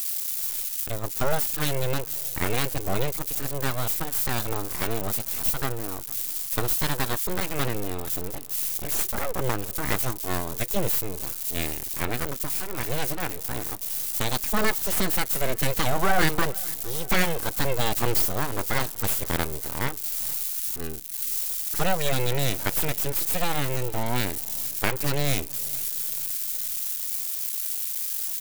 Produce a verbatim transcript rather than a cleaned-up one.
그리고 볼러스타인님은 아내한테 모닝커피 사준다고 소개시켜서 아내 옷에 다 쏟았네요. 점심 차려다가 손대기만 했네요 하셨는데 쏟은 것만 또 아주 어, 느낌이 있습니다. 예, 아내가 뭐 또 화를 많이 내지는 않을 거예요. 저희가 톤업 시스템 세트들을 테니까 요걸로 한번 이 단 어떤 거 점수 한번 따라보시기 바랍니다. 음. 구력위원님이 아침에 김치찌개를 했는데 남편이